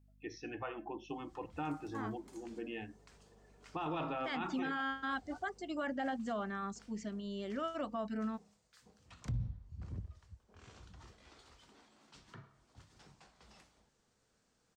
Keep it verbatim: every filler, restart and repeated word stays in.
che se ne fai un consumo importante sono ah. molto convenienti. Ma guarda, senti, anche... ma per quanto riguarda la zona, scusami, loro coprono...